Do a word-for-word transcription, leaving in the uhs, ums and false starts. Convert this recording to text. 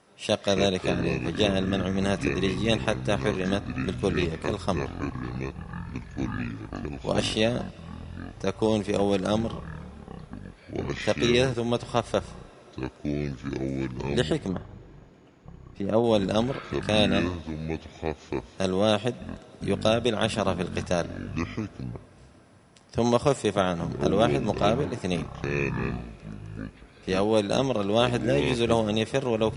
شق ذلك عليه، فجاء المنع منها تدريجيا حتى حرمت بالكلية كالخمر. وأشياء تكون في أول الأمر تقية ثم تخفف تكون في أول الأمر لحكمة. في أول الأمر كان ثم تخفف الواحد يقابل عشرة في القتال لحكمة، ثم خفف عنهم الواحد مقابل اثنين. في أول الأمر الواحد لا يجوز له أن يفر ولو